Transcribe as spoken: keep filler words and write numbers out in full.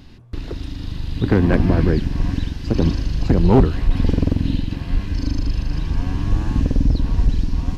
Look at her neck vibrate. It's like a, it's like a motor.